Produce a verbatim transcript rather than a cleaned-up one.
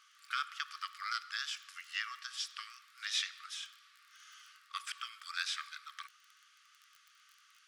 κάποια από τα πουλατές που γίνονται στο νησί μας. Αυτό μπορέσαμε να